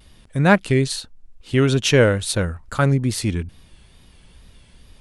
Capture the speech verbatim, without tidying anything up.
In that case, here is a chair, sir. Kindly be seated.